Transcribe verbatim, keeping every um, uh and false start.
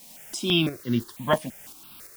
team, and he referenced